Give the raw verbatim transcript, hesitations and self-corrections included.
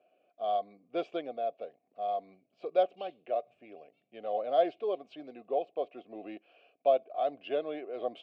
um, this thing and that thing. Um, so that's my gut feeling, you know, and I still haven't seen the new Ghostbusters movie, but I'm generally, as I'm